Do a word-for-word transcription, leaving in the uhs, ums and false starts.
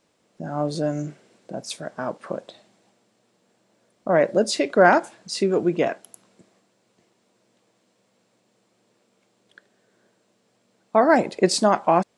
thousand, that's for output. All right, let's hit graph and see what we get. All right, it's not awesome.